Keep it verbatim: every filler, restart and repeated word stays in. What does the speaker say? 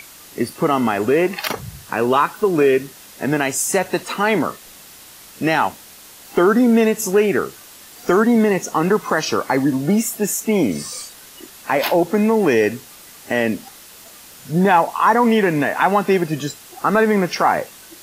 is put on my lid. I lock the lid, and then I set the timer. Now, thirty minutes later, thirty minutes under pressure, I release the steam. I open the lid, and now I don't need a knife. I want David to just, I'm not even going to try it.